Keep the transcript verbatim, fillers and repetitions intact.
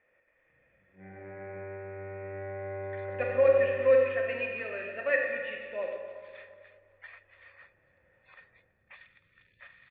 Да просишь, просишь, а ты не делаешь. Давай ключи, стоп.